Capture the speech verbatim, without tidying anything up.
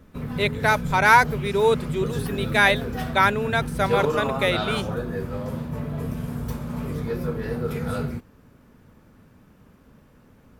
एकटा फराक विरोध जुलूस निकालि कानूनक समर्थन कयलीह।